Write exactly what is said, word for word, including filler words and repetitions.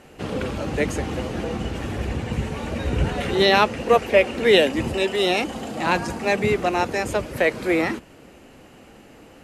तो आप देख सकते हो ये यहाँ पूरा फैक्ट्री है, जितने भी हैं यहाँ जितने भी बनाते हैं सब फैक्ट्री हैं।